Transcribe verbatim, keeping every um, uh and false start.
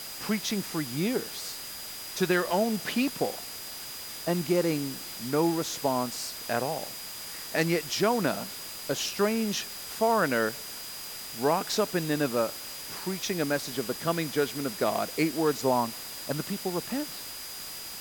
preaching for years to their own people and getting no response at all. And yet Jonah, a strange foreigner, rocks up in Nineveh preaching a message of the coming judgment of God, eight words long, and the people repent.